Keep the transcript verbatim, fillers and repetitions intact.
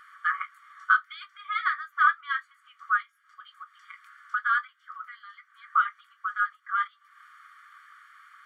होता है। अब देखते हैं राजस्थान में आशीष की ख्वाहिश पूरी होती है। बता दें कि होटल ललित में पार्टी के पदाधिकारी